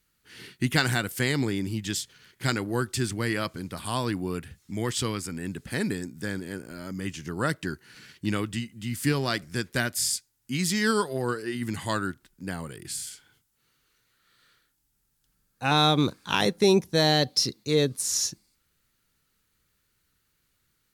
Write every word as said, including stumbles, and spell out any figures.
he kind of had a family, and he just kind of worked his way up into Hollywood more so as an independent than a major director. You know, do, do you feel like that that's easier or even harder nowadays? Um, I think that it's